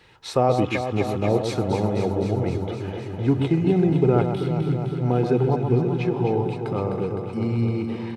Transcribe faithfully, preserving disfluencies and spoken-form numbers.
Sabe, tipo, no final de semana, em algum momento. E eu queria lembrar aqui, mas era uma banda de rock, cara. E